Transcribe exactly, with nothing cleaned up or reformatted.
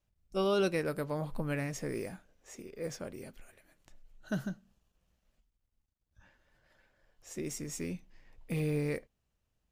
Todo lo que, lo que podemos comer en ese día. Sí, eso haría probablemente. Sí, sí, sí. Eh,